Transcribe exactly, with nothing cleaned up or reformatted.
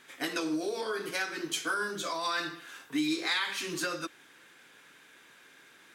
And the war in heaven turns on the actions of the